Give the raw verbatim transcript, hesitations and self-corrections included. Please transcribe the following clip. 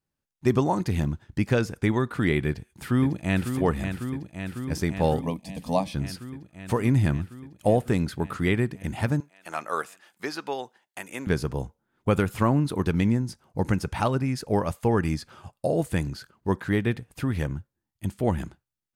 They belong to him because they were created through and for him, as Saint Paul wrote to the Colossians. For in him all things were created in heaven and on earth, visible and invisible. Whether thrones or dominions or principalities or authorities, all things were created through him and for him.